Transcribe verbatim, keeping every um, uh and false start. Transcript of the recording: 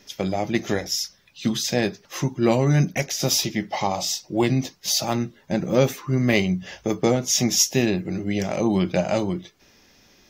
for lovely Grace. You said, through glory and ecstasy we pass, wind, sun, and earth remain, where birds sing still when we are old, are old.